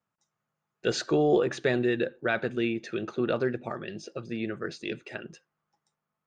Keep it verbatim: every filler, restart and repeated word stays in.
The school expanded rapidly to include other departments of the University of Kent.